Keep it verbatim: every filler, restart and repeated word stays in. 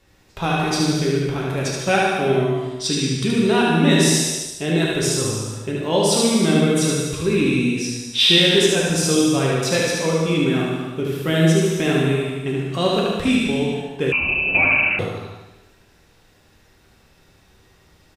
Podcasts on your favorite podcast platform so you do not miss an episode. And also remember to please share this episode via text or email with friends and family and other people that